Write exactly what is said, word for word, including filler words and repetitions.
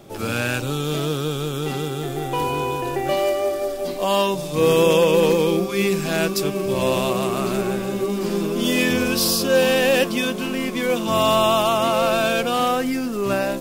Better, although we had to part, you said you'd leave your heart. Oh, you left